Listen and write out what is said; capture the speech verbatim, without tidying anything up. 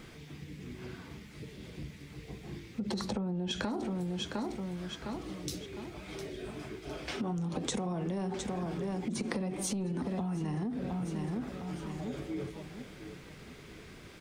Вот устроенный шкаф, устроенный шкаф, устроенный шкаф, mana chiroyli, chiroyli, dekorativniy oyna, oyna.